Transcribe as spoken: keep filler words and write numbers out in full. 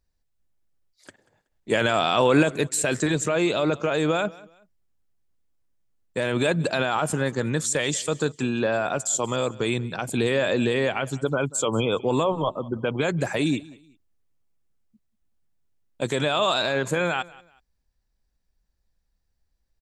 يعني اقول لك انت سالتني في رايي، اقول لك رايي بقى. يعني بجد انا عارف ان انا كان نفسي اعيش فتره ال ألف وتسعمية وأربعين، عارف اللي هي اللي هي عارف الزمن ألف وتسعمية، والله ما- ده بجد حقيقي. لكن اه أنا فعلا